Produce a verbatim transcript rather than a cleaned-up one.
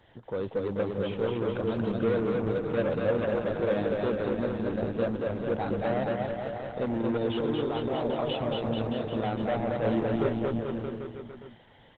كويسة جدا في الشغل، وكمان من دول الفرق الدولة الأخيرة يعني تقدر تنزل الأهداف الأخيرة عندها الشغل اللي عندها الأشهر الشغلات اللي عندها زي